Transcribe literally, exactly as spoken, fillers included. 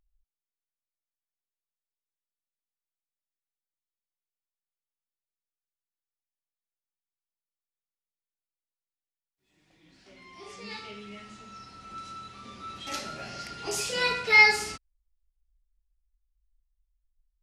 Świetnie.